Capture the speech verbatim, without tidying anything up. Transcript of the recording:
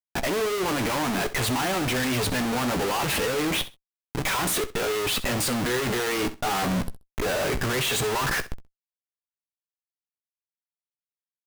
I didn't really want to go on that because my own journey has been one of a lot of failures, constant failures, and some very, very um, uh, gracious luck